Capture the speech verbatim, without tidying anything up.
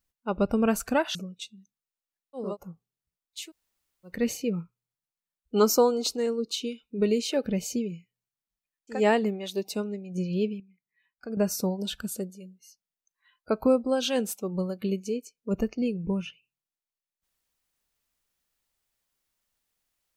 а потом раскрашивали. Золото. Чудо. Красиво. Но солнечные лучи были еще красивее. Сияли между темными деревьями, когда солнышко садилось. Какое блаженство было глядеть в этот лик Божий.